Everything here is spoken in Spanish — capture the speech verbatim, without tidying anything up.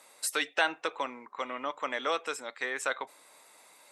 estoy tanto con, con uno o con el otro, sino que saco